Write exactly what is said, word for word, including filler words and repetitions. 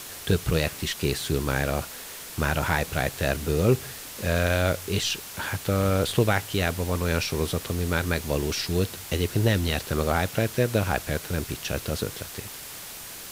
több projekt is készül már a, már a Hypewriterből, és hát a Szlovákiában van olyan sorozat, ami már megvalósult. Egyébként nem nyerte meg a Hypewriter, de a Hypewriter nem pitchelte az ötletét.